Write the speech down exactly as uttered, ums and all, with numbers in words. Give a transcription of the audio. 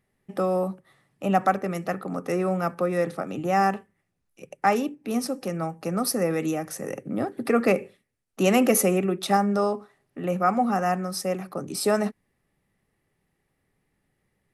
en la parte mental, como te digo, un apoyo del familiar. eh, Ahí pienso que no, que no se debería acceder, ¿no? Yo creo que tienen que seguir luchando, les vamos a dar, no sé, las condiciones